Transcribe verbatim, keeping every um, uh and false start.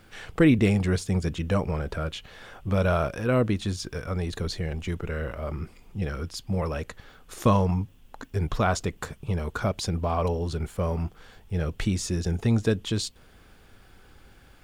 pretty dangerous things that you don't want to touch. But uh, at our beaches on the East Coast here in Jupiter, um, you know, it's more like foam and plastic, you know, cups and bottles and foam, you know, pieces and things that just